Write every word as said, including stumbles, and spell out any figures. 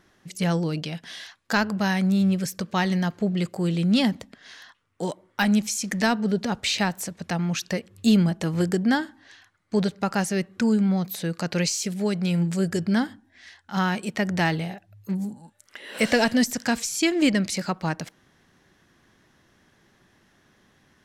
в диалоге, как бы они ни выступали на публику или нет, они всегда будут общаться, потому что им это выгодно, будут показывать ту эмоцию, которая сегодня им выгодна, и так далее. Это относится ко всем видам психопатов.